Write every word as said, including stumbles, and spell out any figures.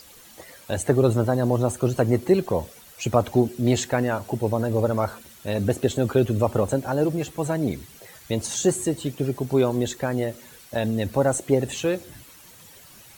Z tego rozwiązania można skorzystać nie tylko w przypadku mieszkania kupowanego w ramach bezpiecznego kredytu dwa procent, ale również poza nim. Więc wszyscy ci, którzy kupują mieszkanie po raz pierwszy,